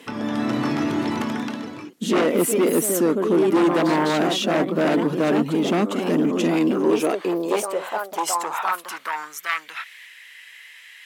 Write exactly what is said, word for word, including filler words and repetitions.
J'ai S B S کردی دماغ شاد و گهدارن هیجا کردن جین روژا اینیست هفتی ستو هفتی دانزدانده